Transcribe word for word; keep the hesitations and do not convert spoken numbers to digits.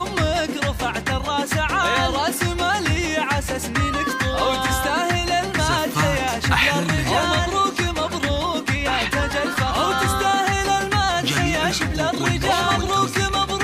امك رفعت الراس عال راس مالي عسى سنينك طول وتستاهل المدح يا شبل الرجال مبروك مبروك يا تاج الفخر وتستاهل المدح يا شبل الرجال مبروك